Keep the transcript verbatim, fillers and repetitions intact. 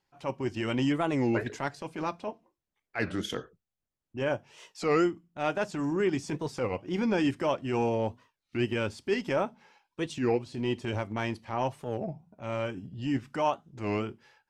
laptop with you, and are you running all of your tracks off your laptop? I do, sir. Yeah. So uh, that's a really simple setup. Even though you've got your bigger speaker, which you obviously need to have mains power for, uh, you've got the